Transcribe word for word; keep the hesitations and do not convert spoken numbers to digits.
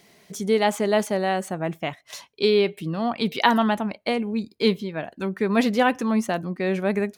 cette idée-là, celle-là, celle-là, ça va le faire. Et puis non, et puis ah non, mais attends, mais elle, oui. Et puis voilà. Donc euh, moi, j'ai directement eu ça. Donc euh, je vois exactement